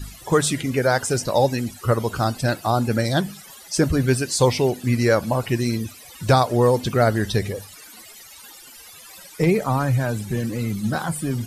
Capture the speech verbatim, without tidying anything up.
Of course, you can get access to all the incredible content on demand. Simply visit social media marketing dot world to grab your ticket. A I has been a massive